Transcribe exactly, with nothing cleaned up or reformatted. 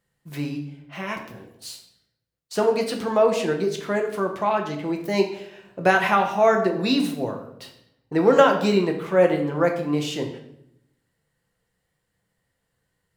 V happens. Someone gets a promotion or gets credit for a project, and we think about how hard that we've worked, and that we're not getting the credit and the recognition.